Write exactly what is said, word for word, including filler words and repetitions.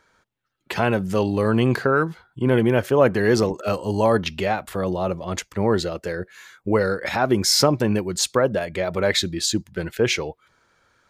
kind of the learning curve. You know what I mean? I feel like there is a, a large gap for a lot of entrepreneurs out there where having something that would spread that gap would actually be super beneficial.